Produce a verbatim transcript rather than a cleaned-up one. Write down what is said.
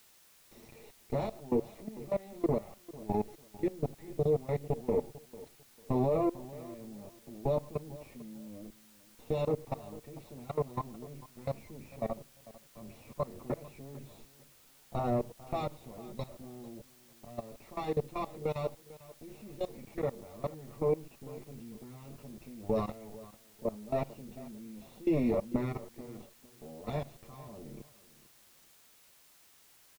God will see how you are. In the people right away. Hello and welcome to Saddle Politics, an hour-long news grassroots shop. I'm sorry, grassroots uh, talk show that will uh, try to talk about issues that you care about. I'm your host, Michael D. Brown, coming to you live from Washington, D C, America's last colony.